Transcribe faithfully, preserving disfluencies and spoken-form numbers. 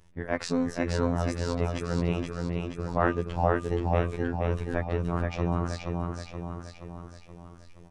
Your Excellency allows the state to remain to remain to require the tar thin bacon and affected nonchalance.